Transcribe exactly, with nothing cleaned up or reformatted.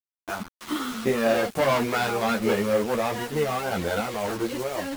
Yeah, for a man like me, well, what I, yeah, I am then, I'm old as well.